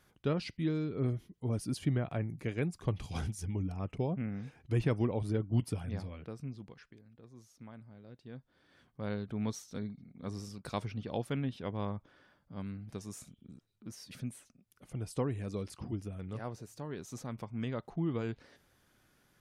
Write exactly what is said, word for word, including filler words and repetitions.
Das Spiel, äh, oh, es ist vielmehr ein Grenzkontrollensimulator, hm. welcher wohl auch sehr gut sein ja, soll. Ja, das ist ein super Spiel. Das ist mein Highlight hier, weil du musst, äh, also es ist grafisch nicht aufwendig, aber ähm, das ist, ist ich finde es... Von der Story her soll es cool sein, ne? Ja, was der Story ist, es ist einfach mega cool, weil